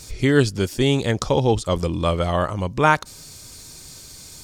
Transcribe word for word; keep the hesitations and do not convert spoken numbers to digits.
Here's the thing and co-host of the Love Hour. I'm a black